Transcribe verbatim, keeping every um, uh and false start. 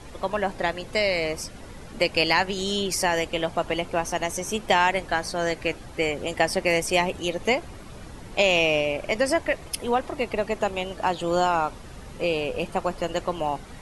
como los trámites de que la visa, de que los papeles que vas a necesitar en caso de que te, en caso de que decidas irte. Eh, entonces, cre- igual porque creo que también ayuda eh, esta cuestión de como